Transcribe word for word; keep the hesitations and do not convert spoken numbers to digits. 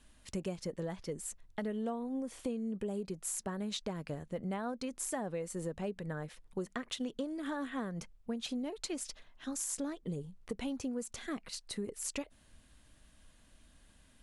to get at the letters, and a long, thin-bladed Spanish dagger that now did service as a paper knife was actually in her hand when she noticed how slightly the painting was tacked to its stretch.